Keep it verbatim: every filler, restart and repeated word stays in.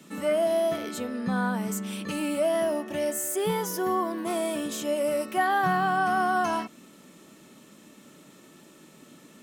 Vê demais e eu preciso nem chegar.